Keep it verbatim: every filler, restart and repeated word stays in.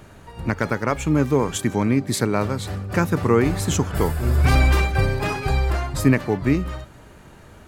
Να καταγράψουμε εδώ, στη Φωνή της Ελλάδας, κάθε πρωί στις οκτώ. Στην εκπομπή